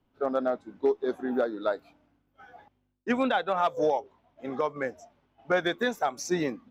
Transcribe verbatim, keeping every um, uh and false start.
three hundred naira to go everywhere you like. Even though I don't have work in government, but the things I'm seeing,